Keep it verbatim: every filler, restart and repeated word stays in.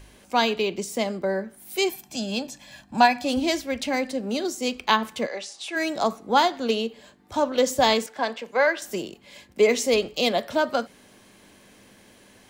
Friday, December fifteenth, marking his return to music after a string of widely publicized controversy. They're saying in a club of